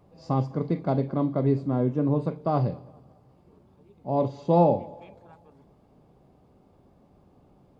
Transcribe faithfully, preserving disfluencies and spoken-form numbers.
सांस्कृतिक कार्यक्रम का भी इसमें आयोजन हो सकता है और सौ